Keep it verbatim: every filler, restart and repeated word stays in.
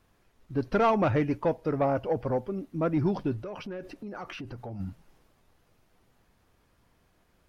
De traumahelikopter waard oproppen, mar dy hoegde dochs net yn aksje te kommen.